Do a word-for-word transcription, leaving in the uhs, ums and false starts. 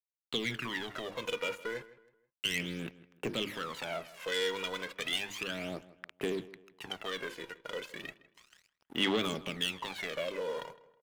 todo incluido que vos contrataste, ¿qué tal fue? O sea, ¿fue una buena experiencia? ¿Qué, qué me puedes decir? A ver si... Y bueno, también considerarlo